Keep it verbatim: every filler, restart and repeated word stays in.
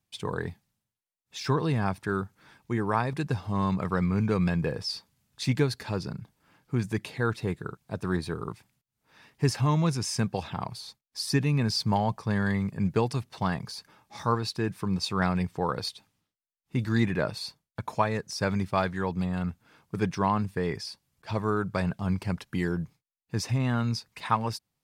story. Shortly after, we arrived at the home of Raimundo Mendes, Chico's cousin, who is the caretaker at the reserve. His home was a simple house, sitting in a small clearing and built of planks harvested from the surrounding forest. He greeted us, a quiet seventy-five-year-old man with a drawn face, covered by an unkempt beard. His hands, calloused